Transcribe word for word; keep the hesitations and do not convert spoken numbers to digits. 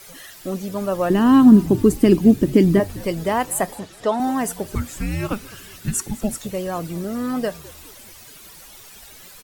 On dit, bon, bah voilà, on nous propose tel groupe à telle date ou telle date, ça coûte tant, est-ce qu'on peut le faire? Est-ce qu'on pense qu'il va y avoir du monde?